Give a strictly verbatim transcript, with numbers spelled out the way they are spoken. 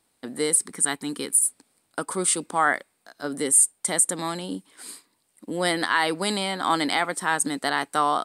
of this because I think it's a crucial part of this testimony. When I went in on an advertisement that I thought